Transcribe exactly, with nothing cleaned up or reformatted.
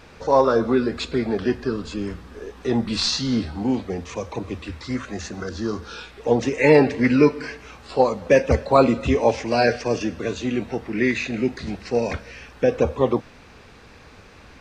While I will explain a little the N B C movement for competitiveness in Brazil, on the end we look for a better quality of life for the Brazilian population, looking for better product.